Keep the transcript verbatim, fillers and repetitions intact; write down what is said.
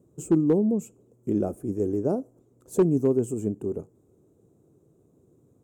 sus lomos y la fidelidad ceñidor de su cintura.